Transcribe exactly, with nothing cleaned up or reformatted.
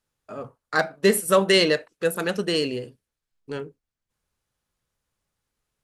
a, a decisão dele, o pensamento dele, né?